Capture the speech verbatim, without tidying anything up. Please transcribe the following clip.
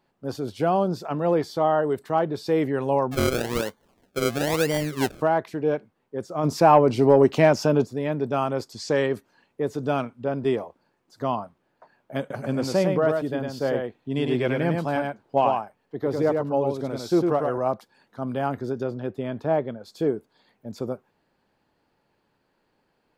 Missus Jones, I'm really sorry. We've tried to save your lower motor here. We've made it in, you've fractured it. It's unsalvageable. We can't send it to the endodontist to save. It's a done, done deal. It's gone. And in, in the, the same, same breath, breath you then say, you need, you need to get, get an, an implant. implant. Why? Because, because the upper molar is going to supra-erupt, come down because it doesn't hit the antagonist tooth. And so the